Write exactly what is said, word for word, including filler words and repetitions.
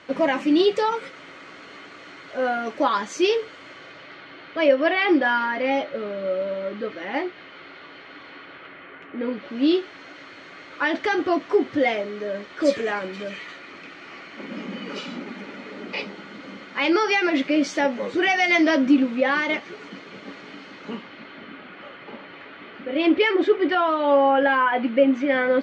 ancora finito, uh, quasi, ma io vorrei andare, uh, dov'è? Non qui, al campo Coupland, Coupland. E muoviamoci che sta pure venendo a diluviare. Riempiamo subito la, di benzina la nostra